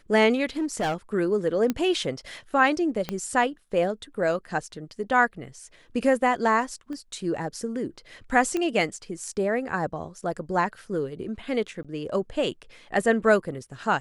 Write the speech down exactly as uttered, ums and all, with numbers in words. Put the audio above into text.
Lanyard himself grew a little impatient, finding that his sight failed to grow accustomed to the darkness, because that last was too absolute, pressing against his staring eyeballs like a black fluid impenetrably opaque, as unbroken as the hush.